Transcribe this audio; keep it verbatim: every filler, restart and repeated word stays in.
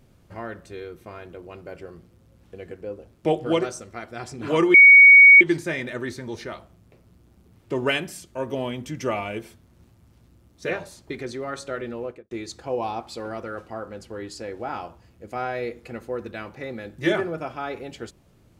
hard to find a one bedroom in a good building but for what, less than five thousand dollars. What do we, we've been saying every single show? The rents are going to drive sales. Yes, because you are starting to look at these co-ops or other apartments where you say, wow, if I can afford the down payment, yeah. even with a high interest